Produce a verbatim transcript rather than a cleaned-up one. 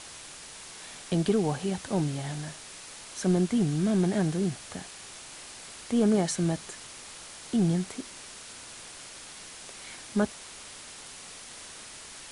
En gråhet omger henne, som en dimma men ändå inte. Det är mer som ett ingenting.